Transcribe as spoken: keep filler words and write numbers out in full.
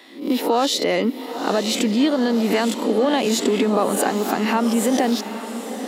nicht vorstellen. Aber die Studierenden, die während Corona ihr Studium bei uns angefangen haben, die sind da nicht